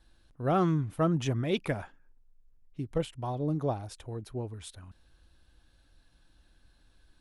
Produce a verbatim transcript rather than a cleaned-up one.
Rum from Jamaica. He pushed bottle and glass towards Wolverstone.